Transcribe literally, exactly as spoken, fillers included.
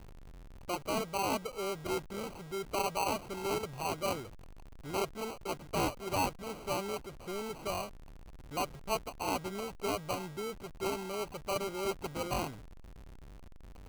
तकर बाद ओ ब्रिटिश दूतावास लेल भागल, लेकिन एकटा इराकी सैनिक खून सँ लथपथ आदमी के बंदूक के नोक पर रोकि देलनि।